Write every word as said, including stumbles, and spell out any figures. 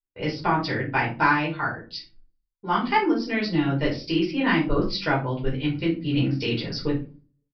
is sponsored by ByHeart. Longtime listeners know that Stacy and I both struggled with infant feeding stages with